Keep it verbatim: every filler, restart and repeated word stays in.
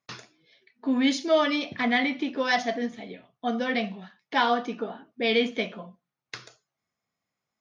Kubismo honi analitikoa esaten zaio, ondorengoa, kaotikoa, bereizteko.